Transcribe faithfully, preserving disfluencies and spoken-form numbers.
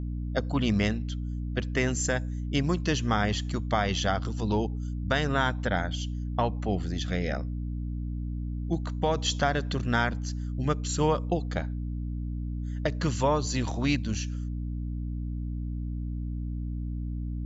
acolhimento, pertença e muitas mais que o Pai já revelou bem lá atrás ao povo de Israel. O que pode estar a tornar-te uma pessoa oca? A que vozes e ruídos